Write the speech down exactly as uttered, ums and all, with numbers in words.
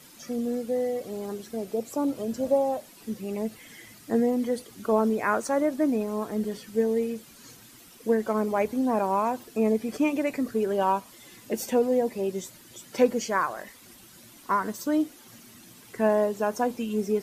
to remove it, and I'm just going to dip some into the container, and then just go on the outside of the nail and just really work on wiping that off. And if you can't get it completely off, it's totally okay, just take a shower, honestly, because that's like the easiest